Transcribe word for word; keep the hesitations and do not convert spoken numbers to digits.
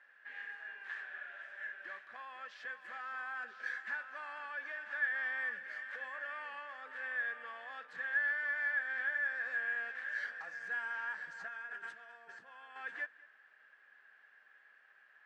یا کاشفن حقایق قرآن ناطق از زهر سر تا پای